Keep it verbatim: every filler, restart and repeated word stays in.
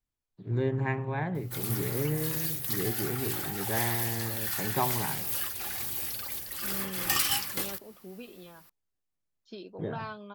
Lên hăng quá thì cũng dễ dễ dễ bị người ta tấn công lại. Ừ, nghe cũng thú vị nhỉ. Chị cũng Dạ. đang